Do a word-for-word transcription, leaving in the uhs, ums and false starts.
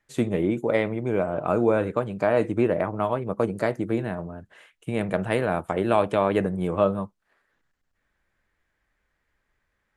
suy nghĩ của em giống như là ở quê thì có những cái chi phí rẻ không nói, nhưng mà có những cái chi phí nào mà khiến em cảm thấy là phải lo cho gia đình nhiều hơn không?